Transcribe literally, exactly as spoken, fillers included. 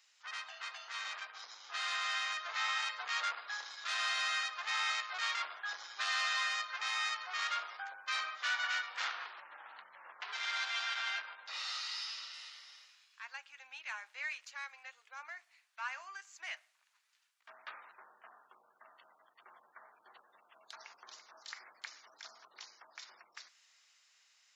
I'd like you to meet our very charming little drummer, Viola Smith.